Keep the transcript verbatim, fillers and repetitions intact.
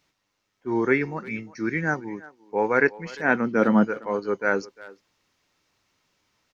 دورهی ما اینجوری نبود. باورت می‌شه الان درآمد آزاد از